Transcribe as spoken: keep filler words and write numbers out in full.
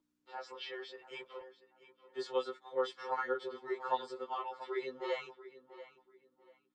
Tesla shares in April. This was, of course, prior to the recalls of the Model three in May.